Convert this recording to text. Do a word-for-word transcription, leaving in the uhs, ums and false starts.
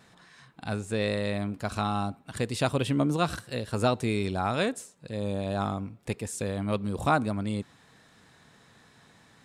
אז ככה, אחרי תשעה חודשים במזרח, חזרתי לארץ, היה טקס מאוד מיוחד, גם אני...